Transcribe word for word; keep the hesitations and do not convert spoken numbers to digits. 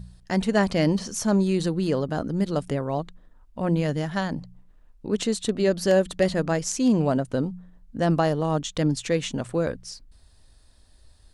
and to that end some use a wheel about the middle of their rod, or near their hand, which is to be observed better by seeing one of them than by a large demonstration of words.